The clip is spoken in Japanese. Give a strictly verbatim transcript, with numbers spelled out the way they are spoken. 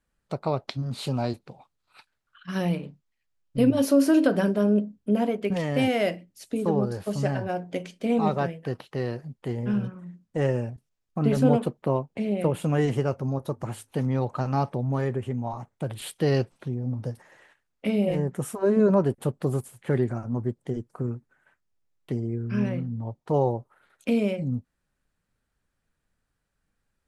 たかは気にしないと。はい。で、まあうん。そうするとだんだん慣れてきええ、て、スピードもそうで少し上すね。がってきて、み上がってたいな。きてっていう。うん。ええ。ほんで、でその、もうちょっと調子ええ、のいい日だともうちょっと走ってみようかなと思える日もあったりしてっていうので、ええ、えっと、そういうのでちょっとずつ距離が伸びていくっていうはい。のと、ええ、うん